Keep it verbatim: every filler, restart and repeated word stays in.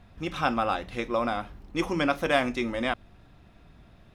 นี่ผ่านมาหลายเทคแล้วนะนี่คุณเป็นนักแสดงจริงไหมเนี่ย